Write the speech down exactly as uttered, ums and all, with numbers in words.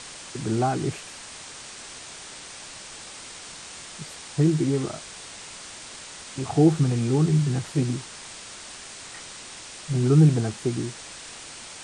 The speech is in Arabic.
بالله عليك. هند ايه بقى؟ الخوف من اللون البنفسجي. من اللون البنفسجي.